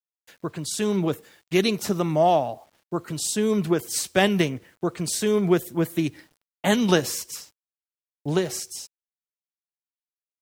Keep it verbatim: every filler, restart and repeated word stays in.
We're consumed with getting to the mall. We're consumed with spending. We're consumed with, with the endless lists